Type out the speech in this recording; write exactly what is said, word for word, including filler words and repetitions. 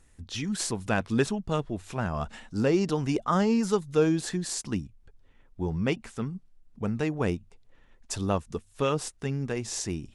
juice of that little purple flower laid on the eyes of those who sleep will make them, when they wake, to love the first thing they see.